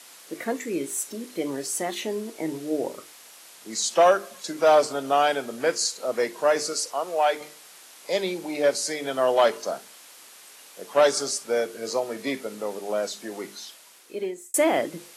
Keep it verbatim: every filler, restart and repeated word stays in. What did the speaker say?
The country is steeped in recession and war. We start two thousand nine in the midst of a crisis unlike any we have seen in our lifetime, a crisis that has only deepened over the last few weeks. It is said